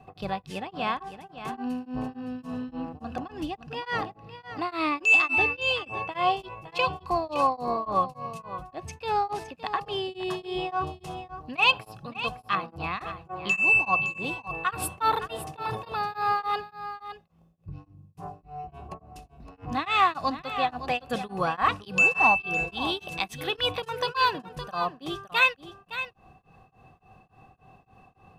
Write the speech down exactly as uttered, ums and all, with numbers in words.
Kira-kira ya, hmm, teman-teman lihat nggak? Nah, ini ada nih Tai Choco. Let's go, kita ambil. Next, untuk A-nya, Ibu mau pilih Astor nih teman-teman. Nah, untuk yang T kedua, Ibu mau pilih es krim nih teman-teman, Tropicana.